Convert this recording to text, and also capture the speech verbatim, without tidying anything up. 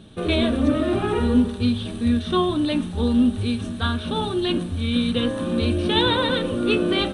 Und ich fühl schon längst und ich sah schon längst jedes Mädchen ist sehr